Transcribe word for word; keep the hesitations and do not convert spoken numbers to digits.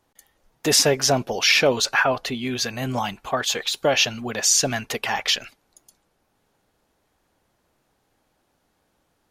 This example shows how to use an inline parser expression with a semantic action.